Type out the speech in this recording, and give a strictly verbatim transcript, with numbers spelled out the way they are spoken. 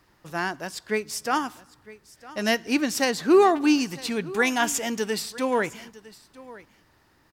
That that's great stuff. That's great stuff. And that even says, who are we that you would bring us into this story?